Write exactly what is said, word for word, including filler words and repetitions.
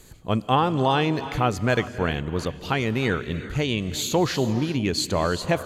An online cosmetic brand was a pioneer in paying social media stars hefty